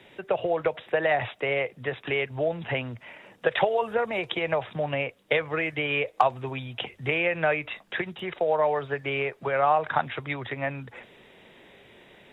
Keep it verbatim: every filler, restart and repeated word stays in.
that the hold-ups the last day displayed one thing. The tolls are making enough money every day of the week, day and night, twenty-four hours a day. We're all contributing, and